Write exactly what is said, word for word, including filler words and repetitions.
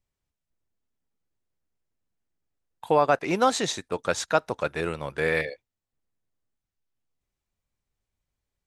怖がって、イノシシとか鹿とか出るので、